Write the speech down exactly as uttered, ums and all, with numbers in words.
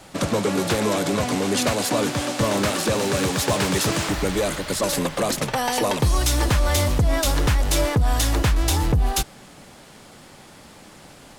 Много людей, но одиноко, но мечтал о славе. Но она сделала его слабым, весь этот путь наверх оказался напрасным. Слава.